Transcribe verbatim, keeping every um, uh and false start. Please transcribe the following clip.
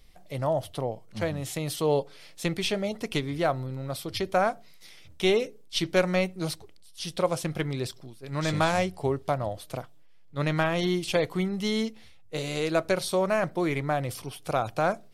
è nostro, cioè mm-hmm. nel senso semplicemente che viviamo in una società che ci permette, ci trova sempre mille scuse, non sì, è mai sì. colpa nostra, non è mai, cioè quindi eh, la persona poi rimane frustrata